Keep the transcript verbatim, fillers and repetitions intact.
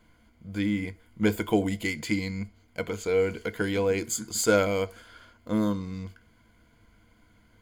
the mythical Week eighteen episode occurulates. So, um,